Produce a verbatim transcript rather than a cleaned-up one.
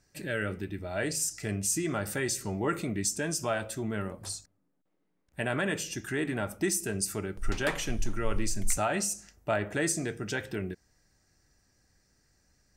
area of the device can see my face from working distance via two mirrors. And I managed to create enough distance for the projection to grow a decent size by placing the projector in the